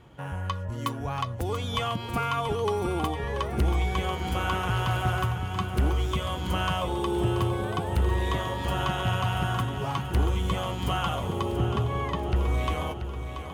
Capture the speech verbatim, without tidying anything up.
You are Onyoma, oh, Onyoma, Onyoma, oh, Onyoma, Onyoma, oh.